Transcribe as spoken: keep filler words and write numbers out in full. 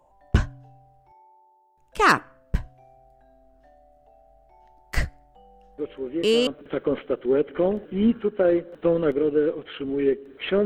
cap. Człowieka I... taką statuetką i tutaj tą nagrodę otrzymuje ksiądz